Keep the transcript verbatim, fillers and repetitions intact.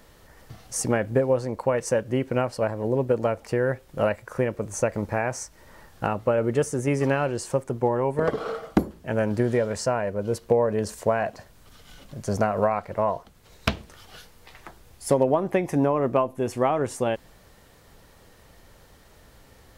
See, my bit wasn't quite set deep enough, so I have a little bit left here that I could clean up with the second pass. Uh, but it would be just as easy now to just flip the board over and then do the other side. But this board is flat. It does not rock at all. So the one thing to note about this router sled